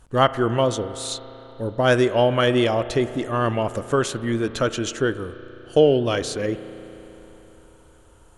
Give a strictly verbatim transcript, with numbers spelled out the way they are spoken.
Drop your muzzles, or by the Almighty I'll take the arm off the first of you that touches trigger. Hold, I say.